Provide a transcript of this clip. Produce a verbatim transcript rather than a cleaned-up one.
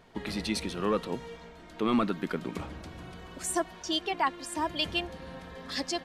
को किसी चीज की जरूरत हो तो मैं मदद भी कर दूंगा। सब ठीक है डॉक्टर साहब, लेकिन आज जब